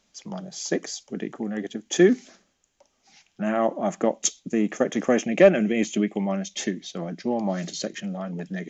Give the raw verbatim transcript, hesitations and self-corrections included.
It's minus six would equal negative two. Now I've got the correct equation again, and b is to equal minus two. So I draw my intersection line with negative